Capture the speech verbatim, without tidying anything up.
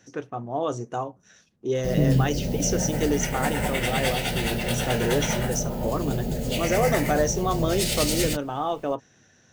super famosa e tal. E é, é mais difícil, assim, que eles parem pra usar, eu acho, o Instagram, assim, dessa forma, né? Mas ela não, parece uma mãe de família normal, que ela